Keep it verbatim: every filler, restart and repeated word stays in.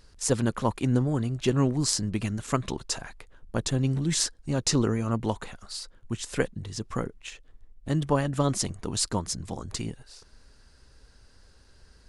Seven o'clock in the morning, General Wilson began the frontal attack by turning loose the artillery on a blockhouse, which threatened his approach, and by advancing the Wisconsin Volunteers.